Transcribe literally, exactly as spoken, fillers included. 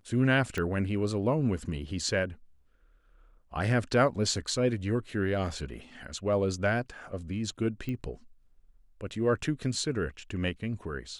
Soon after, when he was alone with me, he said, "I have doubtless excited your curiosity, as well as that of these good people, but you are too considerate to make inquiries.